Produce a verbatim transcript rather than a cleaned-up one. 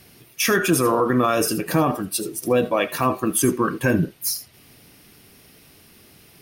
Churches are organized into conferences led by conference superintendents.